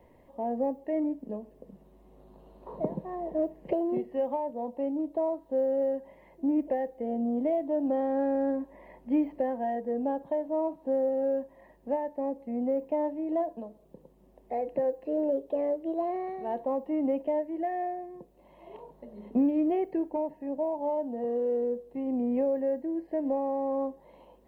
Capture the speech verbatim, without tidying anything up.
en pénitence. Tu seras en pénitence, ni pâté ni lait de main, disparaît de ma présence, va-t'en tu n'es qu'un vilain. Non. Va-t'en tu n'es qu'un vilain. Va-t'en tu n'es qu'un vilain. Miné tout confus ronronne, puis miaule doucement.